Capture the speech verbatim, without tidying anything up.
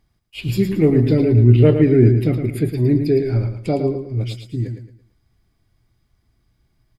Su ciclo vital es muy rápido y está perfectamente adaptado a la sequía.